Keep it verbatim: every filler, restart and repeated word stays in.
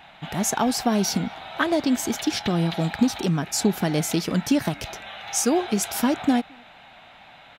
Das Ausweichen. Allerdings ist die Steuerung nicht immer zuverlässig und direkt. So ist Fight Night